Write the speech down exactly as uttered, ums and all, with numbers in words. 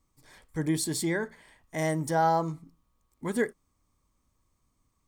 produced this year. And um, were there